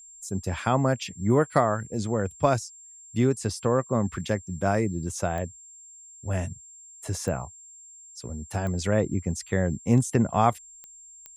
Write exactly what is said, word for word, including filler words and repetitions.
into how much your car is worth, plus view its historical and projected value to decide when to sell. So when the time is right, you can secure an instant offer